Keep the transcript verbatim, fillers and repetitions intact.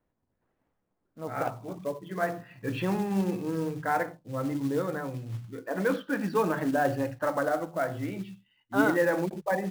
No ah, pô, top demais. Eu tinha um, um cara, um amigo meu, né? Um, era meu supervisor, na realidade, né? Que trabalhava com a gente. E ah. ele era muito